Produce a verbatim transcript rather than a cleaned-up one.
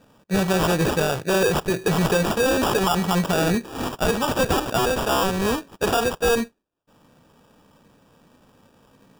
Ja, was war das da? Ja, es ist das, es ist in Frankreich. Also ich muss das alles sagen, ne? Das alles, ähm,